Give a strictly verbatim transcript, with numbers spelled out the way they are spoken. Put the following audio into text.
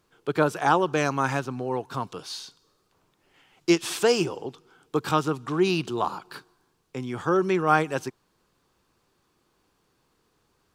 because Alabama has a moral compass. It failed because of greed lock. And you heard me right, that's a